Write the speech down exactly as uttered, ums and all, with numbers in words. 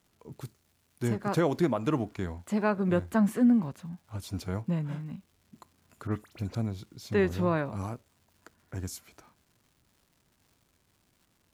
그, 네, 제가, 제가 어떻게 만들어 볼게요. 제가 그 몇 장 네. 쓰는 거죠. 아, 진짜요? 네네네. 그럴 괜찮으신 네, 거예요? 네, 좋아요. 아, 알겠습니다.